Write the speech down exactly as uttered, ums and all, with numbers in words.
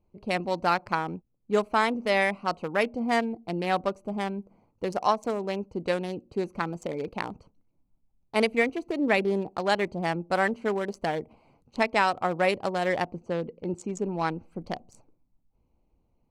campbell dot com. You'll find there how to write to him and mail books to him. There's also a link to donate to his commissary account. And if you're interested in writing a letter to him but aren't sure where to start, check out our Write a Letter episode in Season one for tips.